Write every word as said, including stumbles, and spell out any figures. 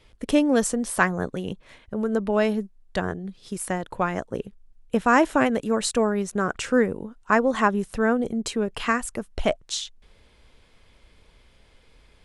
The king listened silently, and when the boy had done, he said quietly, "If I find that your story is not true, I will have you thrown into a cask of pitch."